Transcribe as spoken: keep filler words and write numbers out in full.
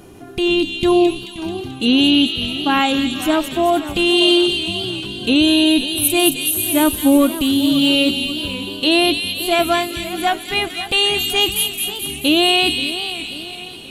two, eight five is forty, eight six is forty-eight, eight seven is fifty-six, eight